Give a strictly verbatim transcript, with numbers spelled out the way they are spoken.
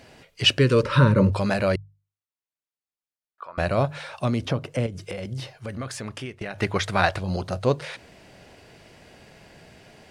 És például ott három kamera, kamera, ami csak egy-egy, vagy maximum két játékost váltva mutatott.